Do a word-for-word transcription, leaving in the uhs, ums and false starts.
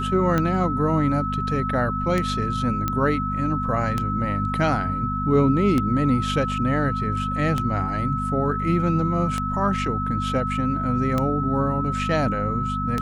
who are now growing up to take our places in the great enterprise of mankind will need many such narratives as mine for even the most partial conception of the old world of shadows that